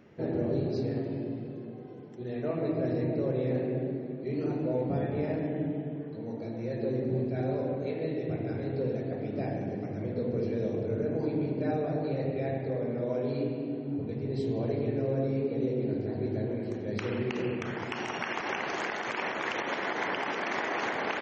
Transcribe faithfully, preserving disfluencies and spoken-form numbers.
La provincia, de una enorme trayectoria, y nos acompaña como candidato a diputado en el departamento de la capital, el departamento Pueyrredón. Pero lo hemos invitado aquí a este acto en Nogorí, porque tiene su origen en Nogorí y quería que nos transmita alguna reflexión.